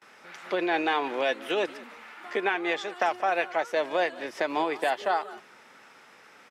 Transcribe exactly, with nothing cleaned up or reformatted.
Până n-am văzut, când am ieșit afară ca să văd, să mă uit așa,